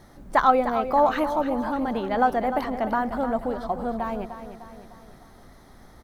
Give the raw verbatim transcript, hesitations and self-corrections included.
จะเอายังไงก็ให้ข้อมูลเพิ่มมาดีแล้วเราจะได้ไปทำกันบ้านเพิ่มแล้วคุยกับเขาเพิ่มได้ไง